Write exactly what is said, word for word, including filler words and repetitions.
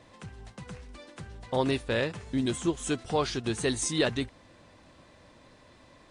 En effet, une source proche de celle-ci a déclaré